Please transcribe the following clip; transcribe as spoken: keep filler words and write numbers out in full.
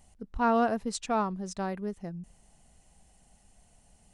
The power of his charm has died with him.